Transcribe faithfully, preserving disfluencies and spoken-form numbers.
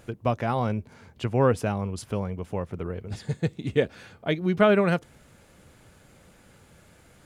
that Buck Allen, Javoris Allen, was filling before for the Ravens. yeah, I, we probably don't have to